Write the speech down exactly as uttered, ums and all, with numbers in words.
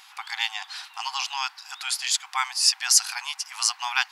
поколения, оно должно эту историческую память в себе сохранить и возобновлять